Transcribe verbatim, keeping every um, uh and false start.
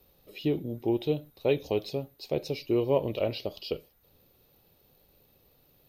vier U-Boote, drei Kreuzer, zwei Zerstörer und ein Schlachtschiff.